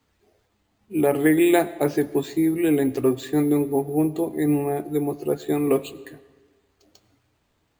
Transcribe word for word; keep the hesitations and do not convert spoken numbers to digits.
La regla hace posible la introducción de un conjunto en una demostración lógica.